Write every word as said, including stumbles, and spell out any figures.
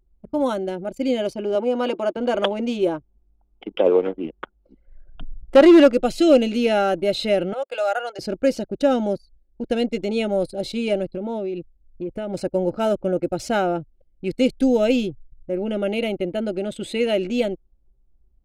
¿Cómo anda? Marcelina lo saluda, muy amable por atendernos, buen día. ¿Qué tal? Buenos días. Terrible lo que pasó en el día de ayer, ¿no? Que lo agarraron de sorpresa, escuchábamos, justamente teníamos allí a nuestro móvil y estábamos acongojados con lo que pasaba. Y usted estuvo ahí, de alguna manera, intentando que no suceda el día